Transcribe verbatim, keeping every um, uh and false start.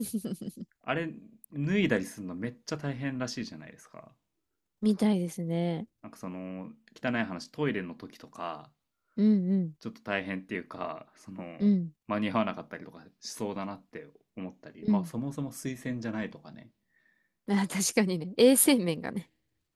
あれ、脱いだりするのめっちゃ大変らしいじゃないですか。みたいですね。なんかその、汚い話、トイレの時とか、うんうん。ちょっと大変っていうか、その、うん。間に合わなかったりとかしそうだなって思ったり、まあうん。そもそも推薦じゃないとかね。あ、確かにね。衛生面がね。